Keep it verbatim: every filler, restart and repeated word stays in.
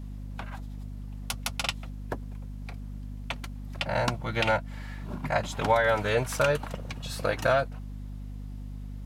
And we're gonna catch the wire on the inside, just like that.